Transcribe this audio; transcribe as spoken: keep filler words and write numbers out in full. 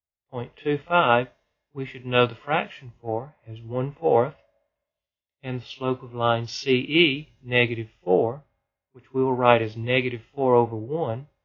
point two five, we should know the fraction for as one fourth, and the slope of line C E, negative four, which we will write as negative four over one,